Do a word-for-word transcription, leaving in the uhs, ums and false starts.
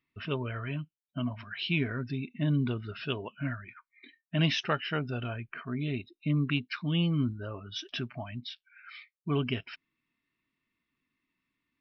the fill area, and over here the end of the fill area. Any structure that I create in between those two points will get